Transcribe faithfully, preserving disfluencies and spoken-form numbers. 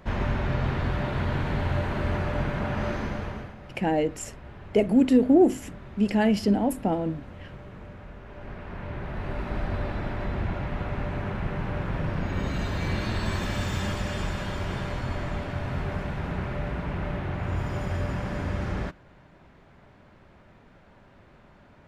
Der gute Ruf, wie kann ich den aufbauen?